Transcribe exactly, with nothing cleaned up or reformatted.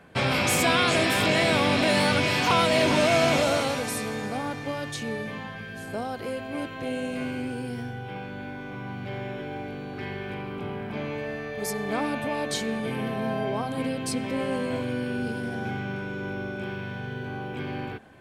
Silent film in Hollywood is not what you thought it would be. Was it not what you wanted it to be?